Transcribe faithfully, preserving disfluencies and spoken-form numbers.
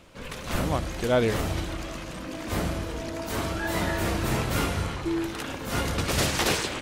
Come on, get out of here.